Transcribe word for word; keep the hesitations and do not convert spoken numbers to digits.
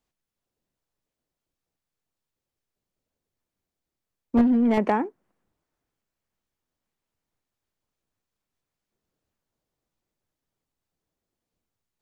Hı hı, neden?